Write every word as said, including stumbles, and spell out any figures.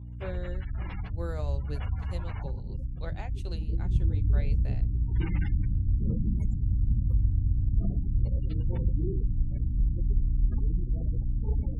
per world with chemicals, or actually, I should rephrase that.